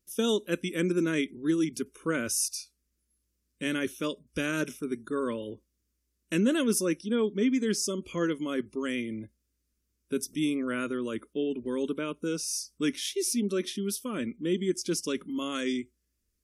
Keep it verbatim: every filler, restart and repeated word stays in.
felt at the end of the night really depressed, and I felt bad for the girl. And then I was like, you know, maybe there's some part of my brain that's being rather, like, old world about this. Like, she seemed like she was fine. Maybe it's just, like, my